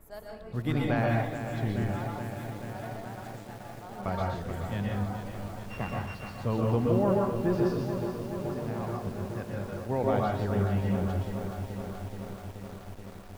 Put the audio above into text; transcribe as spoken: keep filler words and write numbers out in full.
We're getting back to and, and so the more physicists now the world I